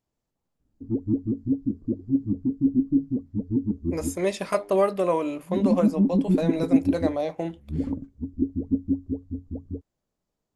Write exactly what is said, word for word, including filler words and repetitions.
بس ماشي، حتى برضه لو الفندق هيظبطه فاهم، لازم تراجع معاهم.